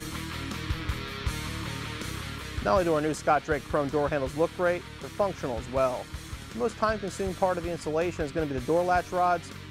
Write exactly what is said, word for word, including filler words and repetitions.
Not only do our new Scott Drake Chrome door handles look great, they're functional as well. The most time-consuming part of the installation is going to be the door latch rods.